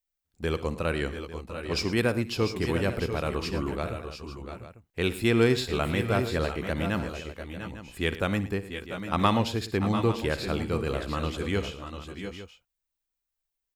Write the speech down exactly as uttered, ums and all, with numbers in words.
De lo contrario, os hubiera dicho que voy a prepararos un lugar. El cielo es la meta hacia la que caminamos. Ciertamente, amamos este mundo que ha salido de las manos de Dios.